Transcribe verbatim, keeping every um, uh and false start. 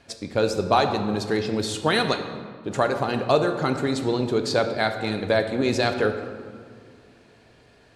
It's because the Biden administration was scrambling to try to find other countries willing to accept Afghan evacuees after